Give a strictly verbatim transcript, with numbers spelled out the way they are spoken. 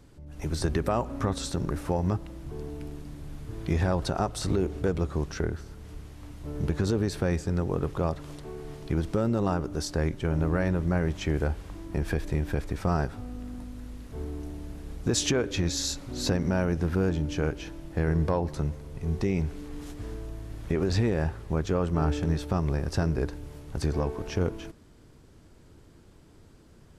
He was a devout Protestant reformer. He held to absolute biblical truth. And because of his faith in the Word of God, he was burned alive at the stake during the reign of Mary Tudor in fifteen fifty-five. This church is Saint Mary the Virgin Church here in Bolton, in Dean. It was here where George Marsh and his family attended at his local church.